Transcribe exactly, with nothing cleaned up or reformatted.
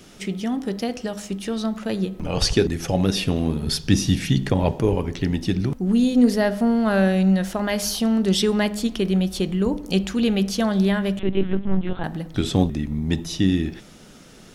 étudiants, peut-être leurs futurs employés. Alors, est-ce qu'il y a des formations spécifiques en rapport avec les métiers de l'eau ? Oui, nous avons une formation de géomatique et des métiers de l'eau et tous les métiers en lien avec le développement durable. Ce sont des métiers